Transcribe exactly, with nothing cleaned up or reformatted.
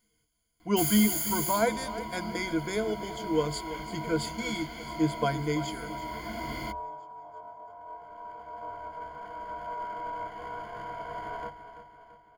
will be provided and made available to us because He is by nature.